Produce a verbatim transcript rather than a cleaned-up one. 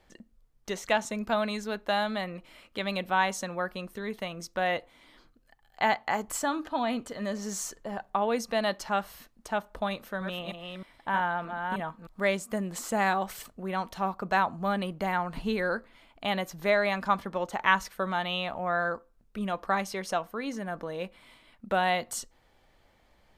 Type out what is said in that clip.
discussing ponies with them and giving advice and working through things. But at, at some point, and this has always been a tough, tough point for me, um, you know, raised in the South, we don't talk about money down here, and it's very uncomfortable to ask for money or, you know, price yourself reasonably. But